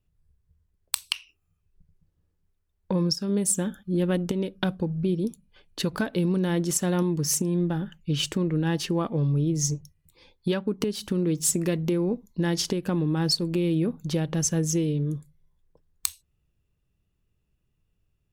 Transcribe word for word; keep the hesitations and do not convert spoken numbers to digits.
Omusomesa yabadde ne apo bbiri kyokka emu n'agisalamu busimba ekitundu n'akiwa omuyizi. Yakutte ekitundu ekisigaddewo n'akiteeka mu maaso g'eyo gy'atasazeemu.